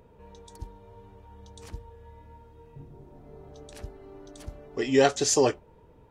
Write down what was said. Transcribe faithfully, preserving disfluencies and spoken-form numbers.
But you have to select